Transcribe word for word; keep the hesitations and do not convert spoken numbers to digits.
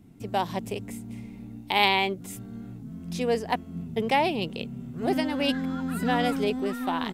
antibiotics, and she was up and going again. Within a week, Simona's leg was fine.